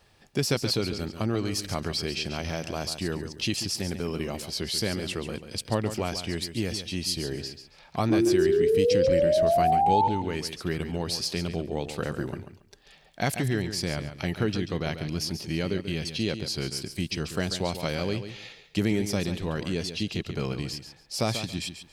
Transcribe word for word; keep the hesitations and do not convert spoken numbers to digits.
This episode is an unreleased conversation I had last year with Chief Sustainability Officer Sam Israelit as part of last year's E S G series. On that series, we featured leaders who are finding bold new ways to create a more sustainable world for everyone. After hearing Sam, I encourage you to go back and listen to the other E S G episodes that feature Francois Faeli, giving insight into our E S G capabilities, Sasha